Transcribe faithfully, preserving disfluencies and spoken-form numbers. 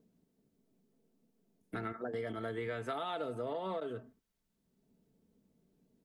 No, no, no la digas, no la digas. ¡Ah, los dos!